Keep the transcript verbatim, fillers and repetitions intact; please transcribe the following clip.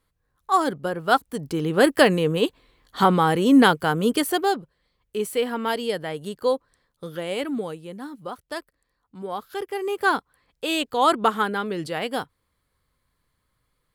اور بروقت ڈیلیور کرنے میں ہماری ناکامی کے سبب اسے ہماری ادائیگی کو غیر معینہ وقت تک مؤخر کرنے کا ایک اور بہانہ مل جائے گا۔